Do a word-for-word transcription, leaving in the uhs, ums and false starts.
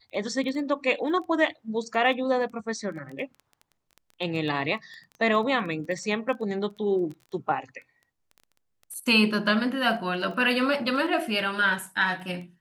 Entonces yo siento que uno puede buscar ayuda de profesionales en el área, pero obviamente siempre poniendo tu, tu parte. Sí, totalmente de acuerdo, pero yo me, yo me refiero más a que